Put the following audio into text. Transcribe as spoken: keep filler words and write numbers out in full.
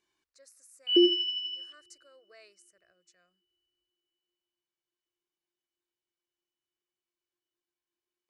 Just the same, you'll have to go away, said Ojo.